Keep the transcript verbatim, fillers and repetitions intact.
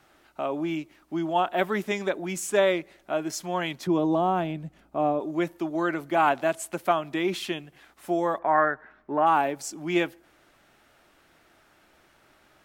Uh, we we want everything that we say uh, this morning to align uh, with the Word of God. That's the foundation for our lives. We have